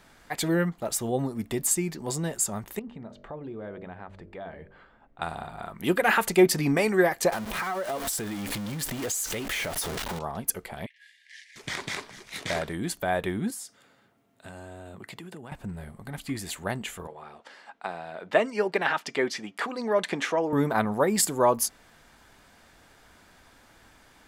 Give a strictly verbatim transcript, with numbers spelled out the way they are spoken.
Reactor room, that's the one that we did seed, wasn't it? So I'm thinking that's probably where we're going to have to go. Um, you're going to have to go to the main reactor and power it up so that you can use the escape shuttle. Right, okay. Fair dues, fair dues. Uh, we could do with a weapon, though. We're going to have to use this wrench for a while. Uh, then you're going to have to go to the cooling rod control room and raise the rods.